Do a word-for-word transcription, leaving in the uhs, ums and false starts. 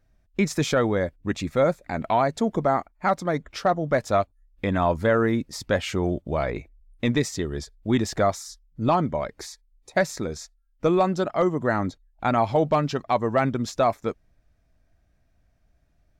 It's the show where Richie Firth and I talk about how to make travel better in our very special way. In this series, we discuss Lime bikes, Teslas, the London Overground, and a whole bunch of other random stuff that